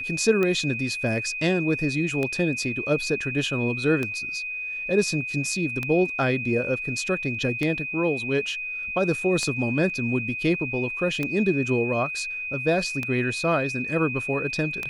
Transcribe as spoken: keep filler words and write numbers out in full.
consideration of these facts, and with his usual tendency to upset traditional observances, Edison conceived the bold idea of constructing gigantic rolls which, by the force of momentum, would be capable of crushing individual rocks of vastly greater size than ever before attempted.